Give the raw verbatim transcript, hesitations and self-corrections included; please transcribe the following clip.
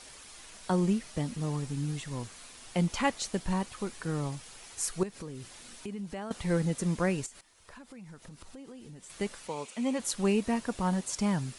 A leaf bent lower than usual and touched the patchwork girl. Swiftly, it enveloped her in its embrace, covering her completely in its thick folds, and then it swayed back upon its stem.